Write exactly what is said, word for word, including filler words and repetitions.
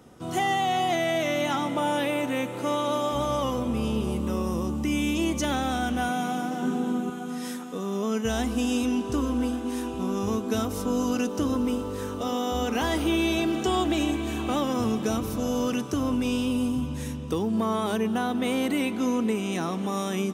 আমায় রেখো মিনতি জানা, ও রহিম তুমি, ও গফুর তুমি, ও রহিম তুমি, ও গফুর তুমি, তোমার নামের গুণে আমায়